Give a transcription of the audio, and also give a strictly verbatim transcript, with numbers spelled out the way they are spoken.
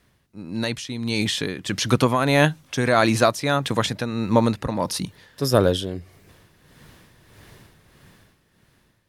najprzyjemniejszy? Czy przygotowanie, czy realizacja, czy właśnie ten moment promocji? To zależy.